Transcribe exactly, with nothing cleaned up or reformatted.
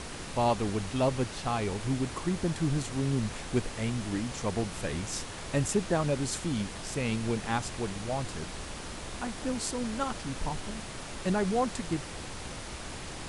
Father would love a child who would creep into his room with angry, troubled face and sit down at his feet, saying when asked what he wanted, "I feel so naughty, Papa, and I want to get